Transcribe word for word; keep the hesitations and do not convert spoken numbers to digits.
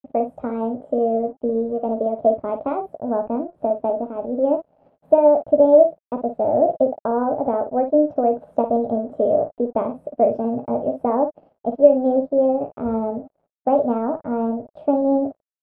first time to the You're Gonna Be Okay podcast. Welcome. So excited to have you here. So today's episode is all about working towards stepping into the best version of yourself. If you're new here, um, right now I'm training